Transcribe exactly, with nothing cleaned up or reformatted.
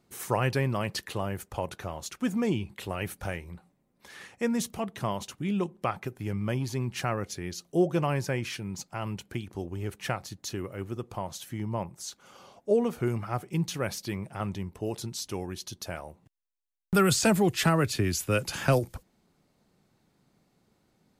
Friday Night Clive podcast with me, Clive Payne. In this podcast, we look back at the amazing charities, organisations and people we have chatted to over the past few months, all of whom have interesting and important stories to tell. There are several charities that help